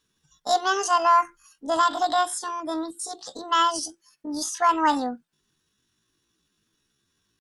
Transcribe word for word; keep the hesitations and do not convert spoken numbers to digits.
Émerge alors de l'agrégation des multiples images du soi-noyau.